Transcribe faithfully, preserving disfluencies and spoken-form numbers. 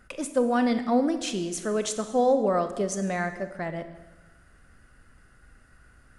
is the one and only cheese for which the whole world gives America credit.